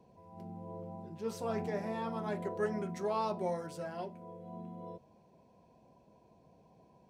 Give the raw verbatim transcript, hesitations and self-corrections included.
And just like a Hammond, I could bring the drawbars out.